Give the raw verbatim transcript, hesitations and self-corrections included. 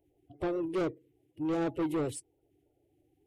panggap niya po Diyos.